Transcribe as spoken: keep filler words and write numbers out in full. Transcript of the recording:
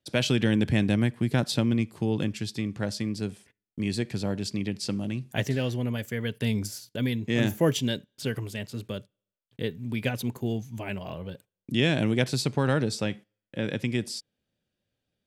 especially during the pandemic, we got so many cool, interesting pressings of music because artists needed some money. I think that was one of my favorite things. I mean, yeah. unfortunate circumstances, but it we got some cool vinyl out of it. Yeah, and we got to support artists. Like, I think it's